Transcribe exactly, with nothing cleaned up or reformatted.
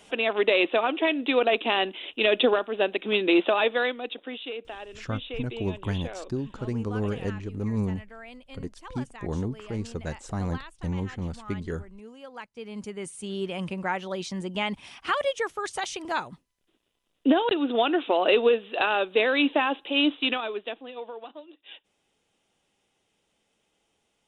happening every day. So I'm trying to do what I can, you know, to represent the community. So I very much appreciate that and Sharp appreciate being on your show. Sharp pinnacle of granite still cutting well, the lower edge of the moon, and, and but its peak bore no trace of that silent and motionless figure. You were newly elected into this seat, and congratulations again. How did your first session go? No, it was wonderful. It was uh, very fast-paced. You know, I was definitely overwhelmed.